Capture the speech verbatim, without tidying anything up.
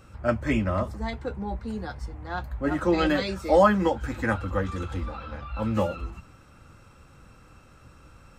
and peanut. So they put more peanuts in that. When you're calling it, I'm not picking up a great deal of peanut in there. I'm not.